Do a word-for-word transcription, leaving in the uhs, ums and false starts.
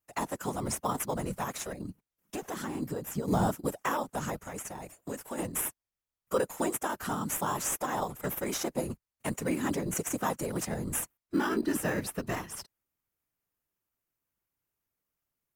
ethical and responsible manufacturing. Get the high-end goods you'll love without the high price tag with Quince. Go to quince.com slash style for free shipping and three hundred sixty-five day returns. Mom deserves the best.